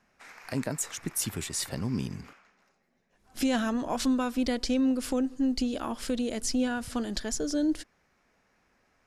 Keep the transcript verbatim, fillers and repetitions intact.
Ein ganz spezifisches Phänomen. Wir haben offenbar wieder Themen gefunden, die auch für die Erzieher von Interesse sind.